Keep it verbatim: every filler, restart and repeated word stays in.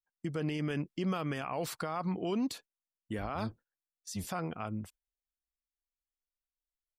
übernehmen immer mehr Aufgaben und, ja, mhm. sie fangen an.